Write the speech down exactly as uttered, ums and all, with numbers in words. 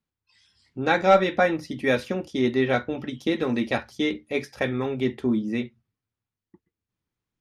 N'aggravez pas une situation qui est déjà compliquée dans des quartiers extrêmement ghettoïsés.